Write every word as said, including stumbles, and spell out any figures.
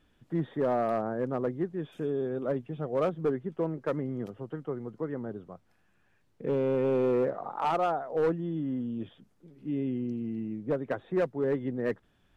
ετήσια εναλλαγή της ε, λαϊκής αγοράς στην περιοχή των Καμινίων, στο τρίτο δημοτικό διαμέρισμα. Ε, άρα όλη η, η διαδικασία που έγινε